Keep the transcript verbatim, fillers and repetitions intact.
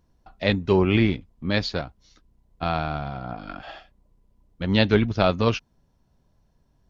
εντολή μέσα, α, με μια εντολή που θα δώσω